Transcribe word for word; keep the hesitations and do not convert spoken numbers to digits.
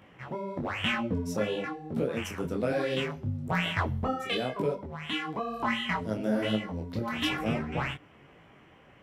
So put into the delay, into the output, and then we'll click into that.